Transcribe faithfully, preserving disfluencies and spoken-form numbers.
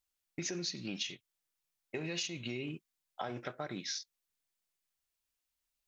Pensa no seguinte, eu já cheguei a ir para Paris.